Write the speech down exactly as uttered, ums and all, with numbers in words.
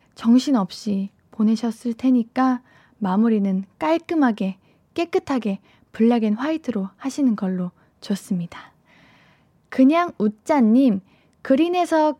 정신없이 보내셨을 테니까 마무리는 깔끔하게 깨끗하게 블랙 앤 화이트로 하시는 걸로 좋습니다. 그냥 웃자님, 그린에서